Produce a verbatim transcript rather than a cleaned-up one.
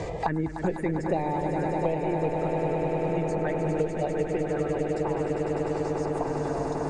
I need to put things down where he would need to make them look like they've been there a long time.